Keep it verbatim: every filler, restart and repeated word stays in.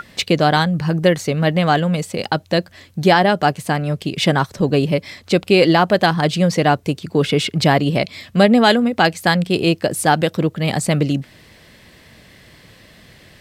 के दौरान भगदड़ से मरने वालों में से अब तक ग्यारह पाकिस्तानियों की शनाख्त हो गई है, जबकि लापता हाजियों से राब्ते की कोशिश जारी है। मरने वालों में पाकिस्तान के एक साबिक रुकने असेंबली